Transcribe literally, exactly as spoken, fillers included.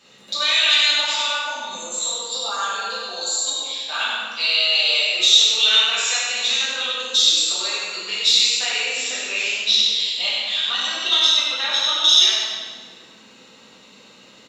Mas eu vou falar por mim, eu sou usuária do posto, tá? Eh, eu chego lá para ser atendida pelo dentista, o e o dentista é excelente, né, mas eu tenho uma dificuldade quando eu chego